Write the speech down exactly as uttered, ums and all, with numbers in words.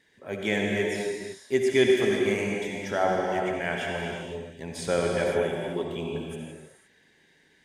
again, it's it's good for the game to travel internationally, and so definitely looking